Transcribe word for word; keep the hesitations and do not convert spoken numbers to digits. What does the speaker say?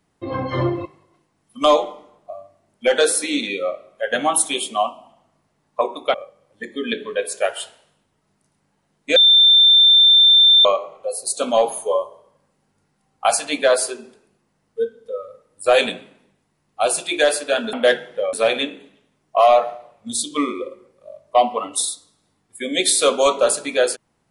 So now uh, let us see uh, a demonstration on how to conduct liquid-liquid extraction. Here uh, the system of uh, acetic acid with uh, xylene. Acetic acid and that uh, xylene are miscible uh, components. If you mix uh, both acetic acid